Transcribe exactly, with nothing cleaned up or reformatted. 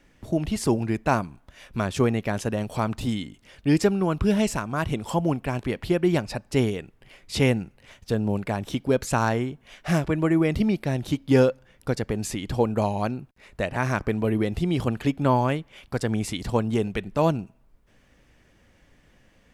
ภูมิที่สูงหรือต่ำมาช่วยในการแสดงความถี่หรือจำนวนเพื่อให้สามารถเห็นข้อมูลการเปรียบเทียบได้อย่างชัดเจนเช่นจำนวนการคลิกเว็บไซต์หากเป็นบริเวณที่มีการคลิกเยอะก็จะเป็นสีโทนร้อนแต่ถ้าหากเป็นบริเวณที่มีคนคลิกน้อยก็จะมีสีโทนเย็นเป็นต้น